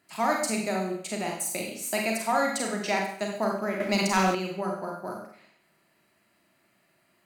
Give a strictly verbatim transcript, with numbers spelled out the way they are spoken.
hard to go to that space. Like, it's hard to reject the corporate mentality of work, work, work.